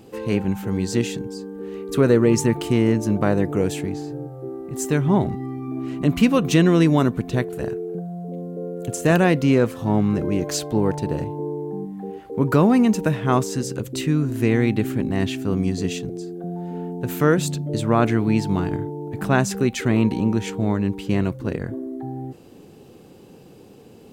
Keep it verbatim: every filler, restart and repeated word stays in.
haven for musicians. It's where they raise their kids and buy their groceries. It's their home. And people generally want to protect that. It's that idea of home that we explore today. We're going into the houses of two very different Nashville musicians. The first is Roger Wiesmeyer, a classically trained English horn and piano player.